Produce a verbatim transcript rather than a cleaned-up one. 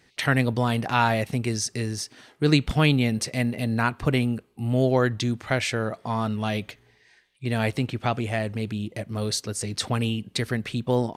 turning a blind eye, I think is is really poignant, and and not putting more due pressure on, like, you know, I think you probably had maybe at most, let's say, twenty different people